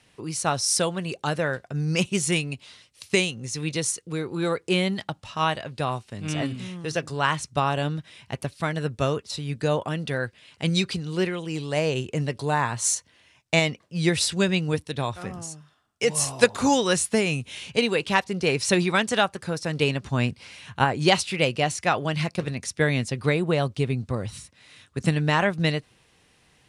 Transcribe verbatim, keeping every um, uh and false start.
We saw so many other amazing things. We just we we were in a pod of dolphins, mm. and there's a glass bottom at the front of the boat, so you go under and you can literally lay in the glass, and you're swimming with the dolphins. Oh. It's Whoa. the coolest thing. Anyway, Captain Dave, so he runs it off the coast on Dana Point. Uh, yesterday, guests got one heck of an experience, a gray whale giving birth. Within a matter of minutes,